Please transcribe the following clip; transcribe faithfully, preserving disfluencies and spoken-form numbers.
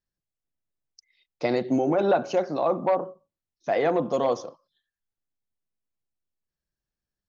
كانت ممله بشكل اكبر في ايام الدراسه.